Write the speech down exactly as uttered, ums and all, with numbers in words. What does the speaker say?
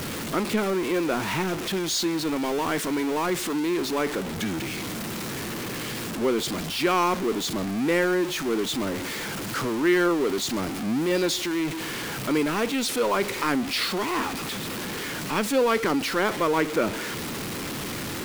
I'm counting in the have-to season of my life. I mean, life for me is like a duty. Whether it's my job, whether it's my marriage, whether it's my career, whether it's my ministry. I mean, I just feel like I'm trapped. I feel like I'm trapped by like the